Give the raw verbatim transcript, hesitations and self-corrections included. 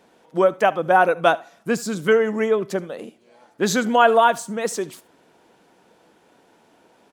worked up about it, but this is very real to me. This is my life's message.